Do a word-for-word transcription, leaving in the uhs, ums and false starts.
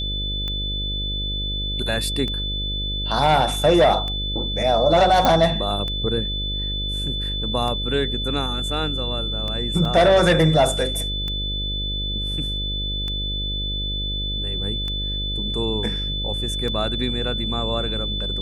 Plastic. हाँ सही जवाब। देखा वो लगा था ने। बाप रे बाप रे कितना आसान सवाल था भाई साहब। Thermosetting plastic. नहीं भाई तुम तो ऑफिस के बाद भी मेरा दिमाग और गर्म कर दो।